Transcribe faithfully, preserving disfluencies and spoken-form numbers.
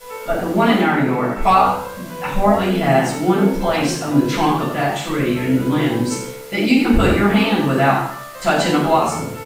But the one in our yard hardly has one place on the trunk of that tree or in the limbs that you can put your hand without touching a blossom.